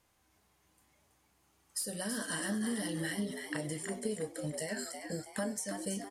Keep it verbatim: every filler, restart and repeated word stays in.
Cela a amené l'Allemagne à développer le Panther ou Panzerwaffe